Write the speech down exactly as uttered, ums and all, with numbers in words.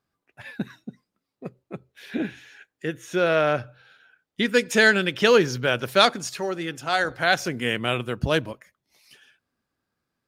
it's uh, you think tearing an Achilles is bad? The Falcons tore the entire passing game out of their playbook.